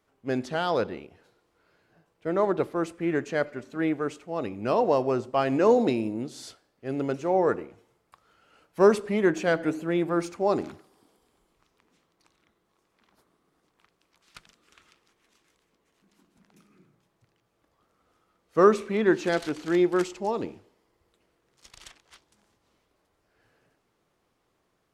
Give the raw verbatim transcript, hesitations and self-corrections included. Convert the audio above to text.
mentality. Turn over to First Peter chapter three, verse twenty. Noah was by no means in the majority. First Peter chapter three, verse twenty. First Peter chapter three, verse twenty.